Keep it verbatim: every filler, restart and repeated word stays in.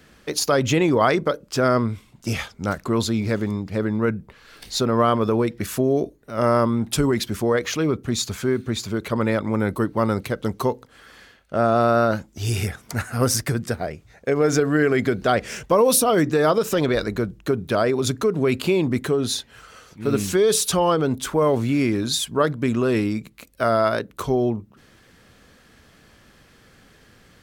That stage anyway, but um, yeah, no, Grillsy having having rid Cinerama the week before, um, two weeks before actually, with Priest the Fur, Priest the Fur coming out and winning a Group One and Captain Cook. Uh, yeah, it was a good day. It was a really good day. But also the other thing about the good good day, it was a good weekend because for mm. the first time in twelve years, Rugby League uh, called